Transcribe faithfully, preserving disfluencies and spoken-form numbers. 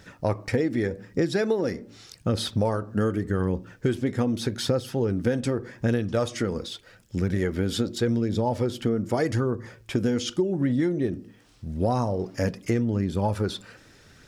Octavia is Emily, a smart, nerdy girl who's become a successful inventor and industrialist. Lydia visits Emily's office to invite her to their school reunion. While at Emily's office,